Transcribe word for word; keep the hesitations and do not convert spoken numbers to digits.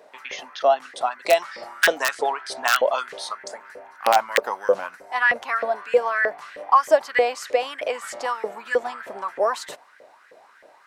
time and time again, and therefore it's now owed something. I'm Marco Werman. And I'm Carolyn Beeler. Also today, Spain is still reeling from the worst